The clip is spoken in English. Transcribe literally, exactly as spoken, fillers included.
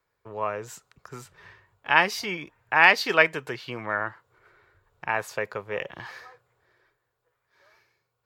was, because I actually I actually liked the, the humor aspect of it.